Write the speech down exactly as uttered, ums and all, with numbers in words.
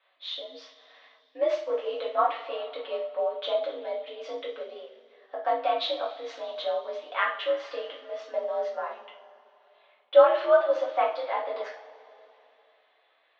Miss Woodley did not fail to give both gentlemen reason to believe a contention of this nature was the actual state of Miss Milner's mind. Dorriforth was affected at the dis